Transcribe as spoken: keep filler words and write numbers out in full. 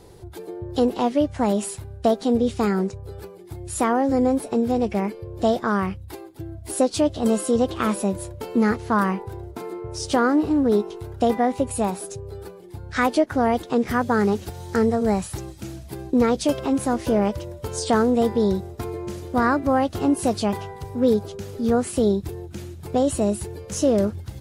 In every place, they can be found. Sour lemons and vinegar, they are. Citric and acetic acids, not far. Strong and weak, they both exist. Hydrochloric and carbonic, on the list. Nitric and sulfuric, strong they be. While boric and citric, weak, you'll see. Bases, too,